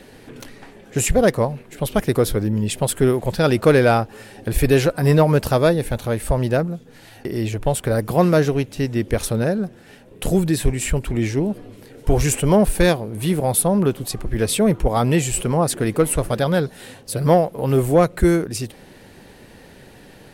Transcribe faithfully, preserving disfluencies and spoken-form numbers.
Je ne suis pas d'accord. Je ne pense pas que l'école soit démunie. Je pense qu'au contraire, l'école, elle, a, elle fait déjà un énorme travail, elle fait un travail formidable. Et je pense que la grande majorité des personnels trouvent des solutions tous les jours pour justement faire vivre ensemble toutes ces populations et pour amener justement à ce que l'école soit fraternelle. Seulement, on ne voit que les citoyens.